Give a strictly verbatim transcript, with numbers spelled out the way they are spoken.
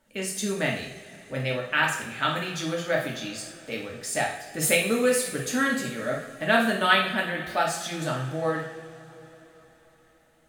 is too many when they were asking how many Jewish refugees they would accept. The Saint Louis returned to Europe, and of the nine hundred plus Jews on board,